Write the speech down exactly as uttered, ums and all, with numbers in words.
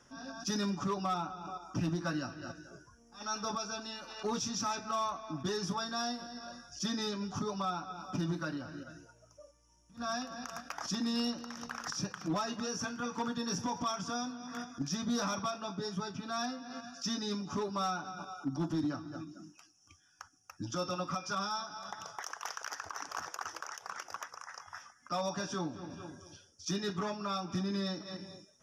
Jinim Kruma Tibikaria. Anando Bazani Uchi Saibno Bezwainai, Jinim Kruma Tibikaria. Jini Y B A Central Committee spokesperson, G B Harbano Bezwai Pinai, Jinim Kruma Gupiria. Jotono Kaksaha Tawakesu, Jini Bromnang Tinini.